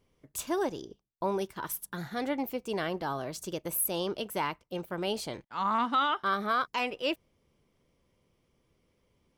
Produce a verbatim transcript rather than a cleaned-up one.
Fertility only costs one hundred fifty-nine dollars to get the same exact information. Uh-huh. Uh-huh. And if